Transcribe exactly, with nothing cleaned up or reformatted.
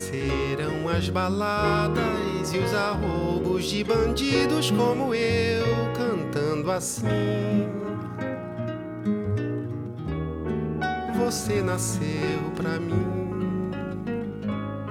Serão as baladas e os arroubos de bandidos como eu, cantando assim. Você nasceu pra mim.